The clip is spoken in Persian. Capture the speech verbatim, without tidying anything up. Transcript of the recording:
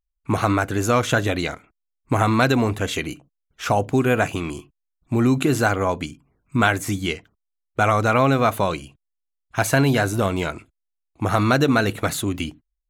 محمدرضا شجریان، محمد منتشری، شاپور رحیمی، ملوک زرابی، مرزیه، برادران وفایی، حسن یزدانیان، محمد ملک مسعودی،